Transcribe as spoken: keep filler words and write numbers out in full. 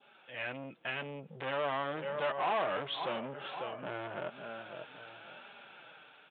And and there are there are some some uh,